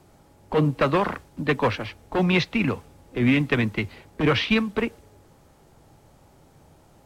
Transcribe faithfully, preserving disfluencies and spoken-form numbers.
contador de cosas, con mi estilo, evidentemente, pero siempre